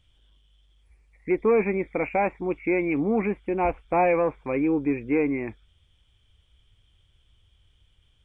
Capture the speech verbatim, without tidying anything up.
Святой же, не страшась мучений, мужественно отстаивал свои убеждения.